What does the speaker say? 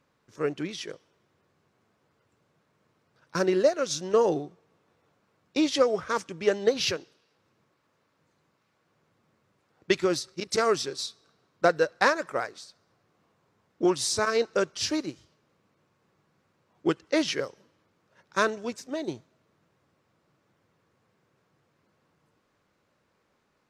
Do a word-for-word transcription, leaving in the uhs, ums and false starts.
referring to Israel. And he let us know Israel will have to be a nation. Because he tells us that the Antichrist will sign a treaty with Israel and with many.